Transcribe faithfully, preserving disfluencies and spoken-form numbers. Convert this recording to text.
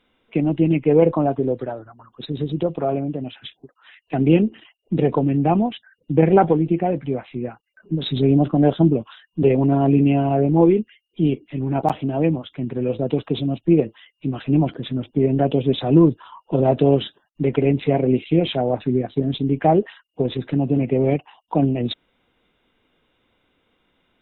que no tiene que ver con la teleoperadora. Bueno, pues ese sitio probablemente no sea seguro. También recomendamos ver la política de privacidad. Si seguimos con el ejemplo de una línea de móvil y en una página vemos que entre los datos que se nos piden, imaginemos que se nos piden datos de salud o datos de creencia religiosa o afiliación sindical, pues es que no tiene que ver con el